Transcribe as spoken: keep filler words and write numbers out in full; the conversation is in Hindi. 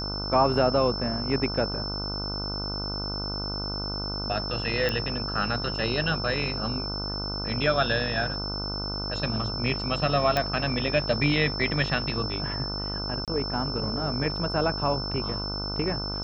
कार्ब ज़्यादा होते हैं, ये दिक्कत है। बात तो सही है, लेकिन खाना तो चाहिए ना भाई, हम इंडिया वाले हैं यार। ऐसे मस, मिर्च मसाला वाला खाना मिलेगा तभी ये पेट में शांति होगी। अरे तो एक काम करो ना, मिर्च मसाला खाओ, ठीक है, ठीक है,